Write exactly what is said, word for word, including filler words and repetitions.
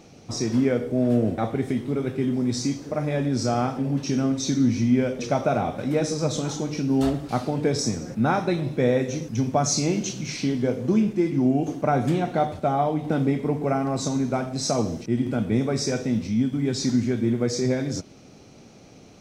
Parceria com a prefeitura daquele município para realizar um mutirão de cirurgia de catarata. E essas ações continuam acontecendo. Nada impede de um paciente que chega do interior para vir à capital e também procurar a nossa unidade de saúde. Ele também vai ser atendido e a cirurgia dele vai ser realizada.